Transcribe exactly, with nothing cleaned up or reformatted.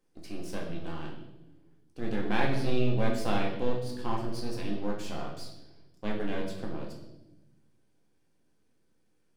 nineteen seventy-nine. Through their magazine, website, books, conferences, and workshops, Labor Notes promotes